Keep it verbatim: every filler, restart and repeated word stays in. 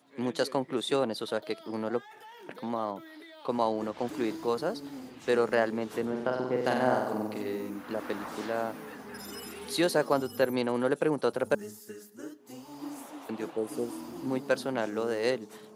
muchas conclusiones, o sea, que uno lo como a, como a uno concluir cosas, pero realmente no está sujeta a nada, como que la película, sí, o sea, cuando termina uno le pregunta a otra persona, pues es muy personal lo de él,